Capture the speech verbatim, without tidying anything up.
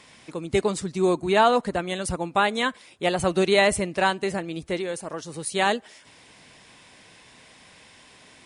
El Comité Consultivo de Cuidados, que también los acompaña, y a las autoridades entrantes al Ministerio de Desarrollo Social.